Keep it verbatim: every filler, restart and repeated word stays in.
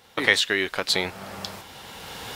Okay, screw you, cutscene.